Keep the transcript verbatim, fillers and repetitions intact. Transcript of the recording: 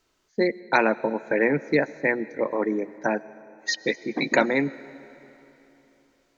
Pertenece a la Conferencia Centro-Oriental, específicamente